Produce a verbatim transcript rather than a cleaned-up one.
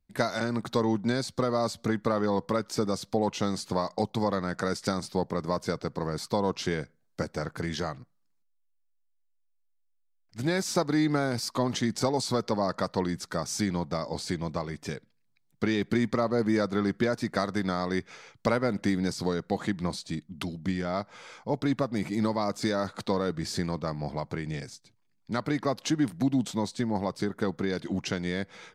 ká en, ktorú dnes pre vás pripravil predseda spoločenstva Otvorené kresťanstvo pre dvadsiate prvé storočie Peter Kryžan. Dnes sa v Ríme skončí celosvetová katolícka synoda o synodalite. Pri jej príprave vyjadrili piati kardináli preventívne svoje pochybnosti dúbia o prípadných inováciách, ktoré by synoda mohla priniesť. Napríklad, či by v budúcnosti mohla cirkev prijať učenie,